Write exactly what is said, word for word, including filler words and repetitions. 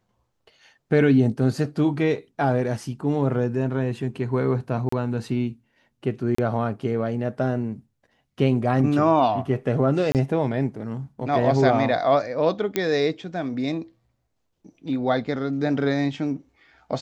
Pero y entonces tú que, a ver, así como Red Dead Redemption, ¿qué juego estás jugando así que tú digas, Juan, qué vaina tan, que enganche y que No, estés jugando en este momento, ¿no? O que no, o hayas sea, jugado. mira, o- otro que de hecho también, igual que Red Dead Redemption,